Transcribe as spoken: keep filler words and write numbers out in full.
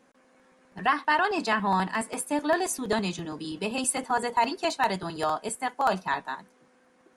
رهبران جهان از استقلال سودان جنوبی به حیث تازه‌ترین کشور دنیا استقبال کردند.